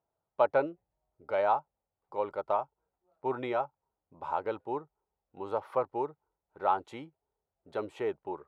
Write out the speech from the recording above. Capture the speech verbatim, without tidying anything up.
پٹن، گیا، کولکتہ، پورنیہ، بھاگلپور، مظفر پور، رانچی، جمشید پور۔